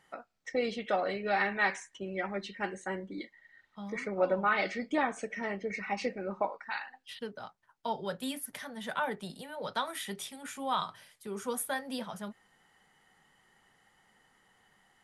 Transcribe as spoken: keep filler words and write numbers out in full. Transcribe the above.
特意去找了一个 IMAX 厅，然后去看的 三 D， 就是我的妈呀，这是第二次看，就是还是很好看。是的，哦，我第一次看的是 二 D， 因为我当时听说啊，就是说 三 D 好像